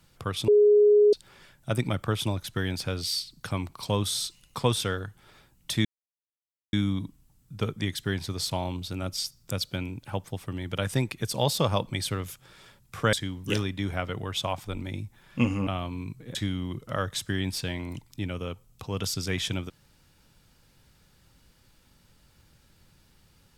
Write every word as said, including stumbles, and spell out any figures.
personal. I think my personal experience has come close closer to the the experience of the Psalms, and that's that's been helpful for me. But I think it's also helped me sort of pray who really yeah. do have it worse off than me, mm-hmm. um, who are experiencing, you know, the politicization of the